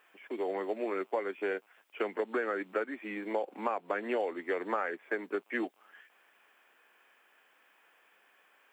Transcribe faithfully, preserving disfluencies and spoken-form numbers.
vissuto come comune nel quale c'è, c'è un problema di bradisismo, ma Bagnoli, che ormai è sempre più